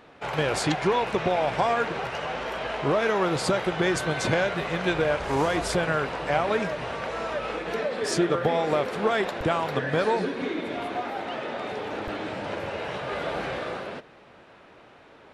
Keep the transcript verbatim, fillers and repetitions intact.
Miss. He drove the ball hard right over the second baseman's head into that right center alley. See the ball left right down the middle.